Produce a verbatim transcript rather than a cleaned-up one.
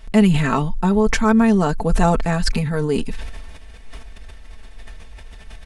Anyhow, I will try my luck without asking her leave.